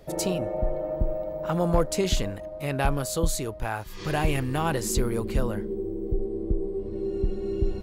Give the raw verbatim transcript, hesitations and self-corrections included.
fifteen. I'm a mortician and I'm a sociopath, but I am not a serial killer.